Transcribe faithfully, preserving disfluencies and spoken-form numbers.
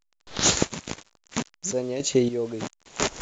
занятия йогой